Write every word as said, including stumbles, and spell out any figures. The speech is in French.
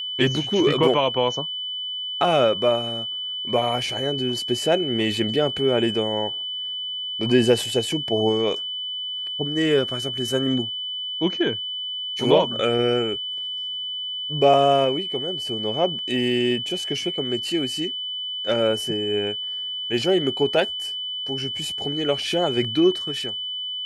Et Et tu, tu beaucoup, fais euh, quoi bon, par rapport à ça? ah, bah, bah, je fais rien de spécial, mais j'aime bien un peu aller dans, dans des associations pour euh, promener, euh, par exemple, les animaux. Ok, Tu vois? honorable. Euh, bah oui, quand même, c'est honorable. Et tu vois ce que je fais comme métier aussi? Euh, c'est les gens, ils me contactent pour que je puisse promener leur chien avec d'autres chiens.